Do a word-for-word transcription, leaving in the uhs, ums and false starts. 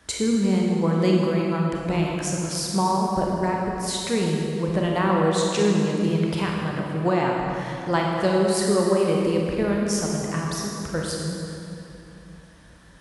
Two men were lingering on the banks of a small but rapid stream within an hour's journey of the encampment of Webb, like those who awaited the appearance of an absent person.